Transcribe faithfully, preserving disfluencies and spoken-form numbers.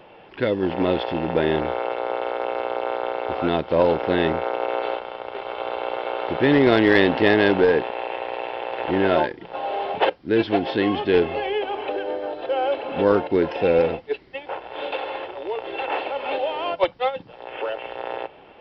Covers most of the band, if not the whole thing, depending on your antenna. But you know, this one seems to work with uh,